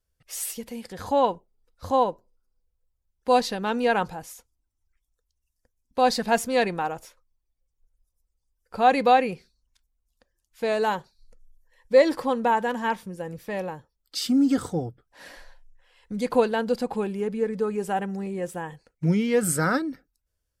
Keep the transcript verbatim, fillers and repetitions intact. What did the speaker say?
یه دقیقه. خب خب باشه من میارم. پس باشه پس میاریم برات. کاری باری. فعلا ول کن بعدن حرف میزنی. فعلا. چی میگه؟ خب میگه کلا دوتا کلیه بیارید و یه ذره موی یه زن. موی یه زن؟